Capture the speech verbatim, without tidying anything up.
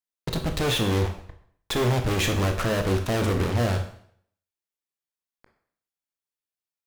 What to petition you? Too happy should my prayer be favourably heard.